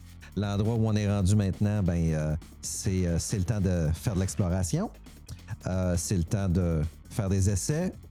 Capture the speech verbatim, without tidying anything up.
L'endroit où on est rendu maintenant, ben, euh, c'est, euh, c'est le temps de faire de l'exploration. Euh, c'est le temps de faire des essais.